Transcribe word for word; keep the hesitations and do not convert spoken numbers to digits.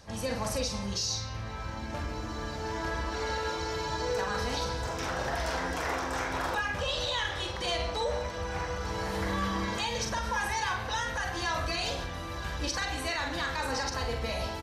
Dizer vocês no lixo. Estão a ver? Para quem é arquiteto, ele está fazendo a planta de alguém e está a dizer a minha casa já está de pé.